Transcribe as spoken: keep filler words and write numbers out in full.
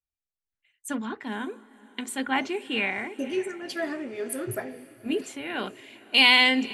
So, welcome. I'm so glad you're here. Thank you so much for having me. I'm so excited. Me too. And